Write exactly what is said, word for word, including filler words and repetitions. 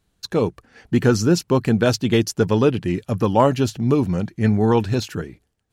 scope because this book investigates the validity of the largest movement in world history.